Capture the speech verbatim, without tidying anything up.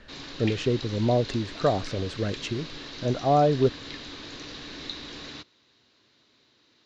in the shape of a Maltese cross on his right cheek, and I with